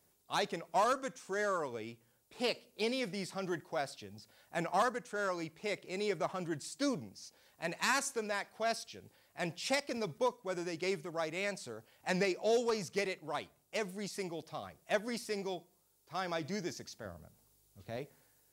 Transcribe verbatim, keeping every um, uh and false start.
I can arbitrarily pick any of these hundred questions and arbitrarily pick any of the hundred students and ask them that question and check in the book whether they gave the right answer, and they always get it right every single time. Every single time I do this experiment, okay?